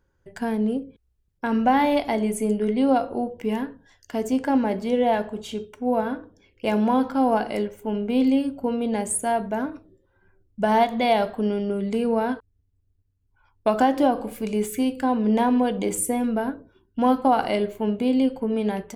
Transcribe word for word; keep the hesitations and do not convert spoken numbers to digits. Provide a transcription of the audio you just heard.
Marekani ambaye alizinduliwa upya katika majira ya kuchipua ya mwaka wa elfu mbili kumi na saba baada ya kununuliwa wakati wa kufilisika mnamo Desemba mwaka wa elfu mbili kumi na tano.